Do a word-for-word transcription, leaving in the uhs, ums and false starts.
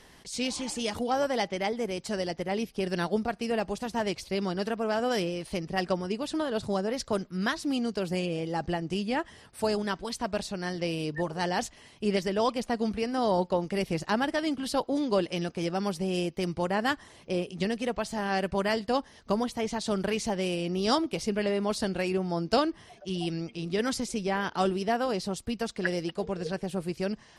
Sí, sí, sí, ha jugado de lateral derecho, de lateral izquierdo, en algún partido le ha puesto hasta de extremo, en otro ha probado de central. Como digo, es uno de los jugadores con más minutos de la plantilla, fue una apuesta personal de Bordalas y desde luego que está cumpliendo con creces. Ha marcado incluso un gol en lo que llevamos de temporada. Eh, yo no quiero pasar por alto cómo está esa sonrisa de Nyom, que siempre le vemos sonreír un montón y, y yo no sé si ya ha olvidado esos pitos que le dedicó por desgracia a su afición